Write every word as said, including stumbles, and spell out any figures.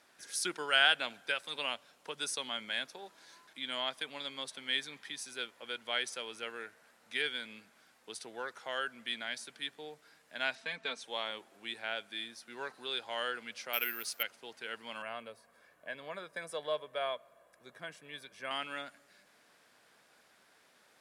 super rad, and I'm definitely going to put this on my mantle. You know, I think one of the most amazing pieces of, of advice I was ever given was to work hard and be nice to people. And I think that's why we have these. We work really hard and we try to be respectful to everyone around us. And one of the things I love about the country music genre